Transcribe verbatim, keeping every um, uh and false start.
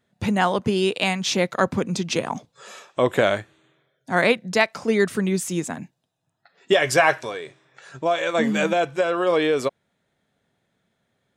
Penelope and Chick are put into jail. Okay. All right. Deck cleared for new season. Yeah, exactly. Like, like mm-hmm. that, that really is.